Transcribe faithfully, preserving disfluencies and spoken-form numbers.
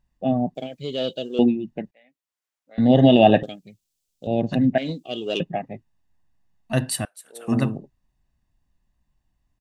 अ, पराठे ज़्यादातर लोग यूज़ करते हैं, नॉर्मल वाले पराठे, और अ- सम टाइम आलू वाले पराठे। अच्छा अच्छा अच्छा, मतलब तो